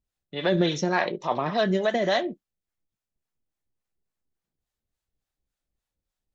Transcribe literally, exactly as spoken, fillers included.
thì bên mình sẽ lại thoải mái hơn những vấn đề đấy.